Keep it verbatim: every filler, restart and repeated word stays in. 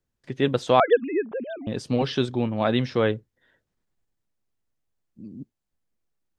كتير، بس هو عجبني جدا يعني. اسمه وش سجون، هو قديم شويه.